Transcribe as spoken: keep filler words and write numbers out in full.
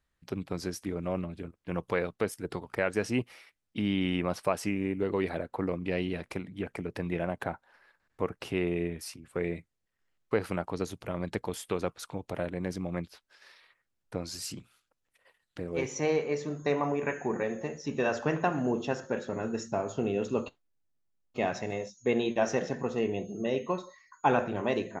Entonces digo, no, no, yo, yo no puedo, pues le tocó quedarse así y más fácil luego viajar a Colombia y a que, y a que lo atendieran acá, porque sí fue pues una cosa supremamente costosa pues como para él en ese momento. Entonces sí, pero bueno, Ese es un tema muy recurrente. Si te das cuenta, muchas personas de Estados Unidos lo que hacen es venir a hacerse procedimientos médicos a Latinoamérica.